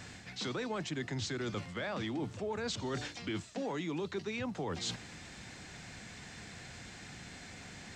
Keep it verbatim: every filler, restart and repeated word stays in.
So they want you to consider the value of Ford Escort before you look at the imports.